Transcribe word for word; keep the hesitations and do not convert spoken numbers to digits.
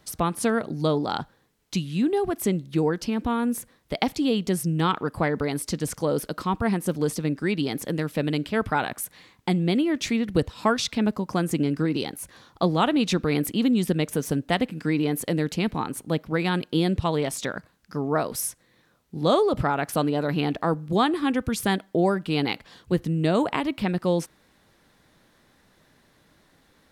Sponsor Lola. Do you know what's in your tampons? The F D A does not require brands to disclose a comprehensive list of ingredients in their feminine care products, and many are treated with harsh chemical cleansing ingredients. A lot of major brands even use a mix of synthetic ingredients in their tampons, like rayon and polyester. Gross. Lola products, on the other hand, are one hundred percent organic, with no added chemicals.